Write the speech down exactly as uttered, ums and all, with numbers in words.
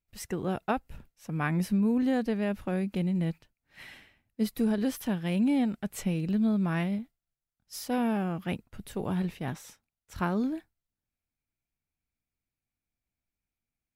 beskeder op, så mange som muligt, og det vil jeg prøve igen i nat. Hvis du har lyst til at ringe ind og tale med mig, så ring på tooghalvfjerds tredive